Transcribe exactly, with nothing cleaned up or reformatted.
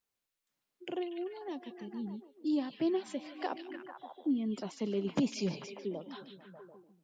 Reúnen a Catherine y apenas escapan, mientras el edificio explota.